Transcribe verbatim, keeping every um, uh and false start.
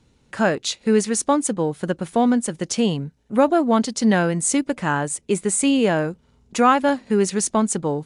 coach who is responsible for the performance of the team. Robbo wanted to know in supercars is the C E O, driver who is responsible